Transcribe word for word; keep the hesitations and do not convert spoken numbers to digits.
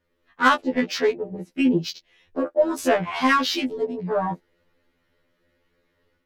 after her treatment was finished, but also how she's living her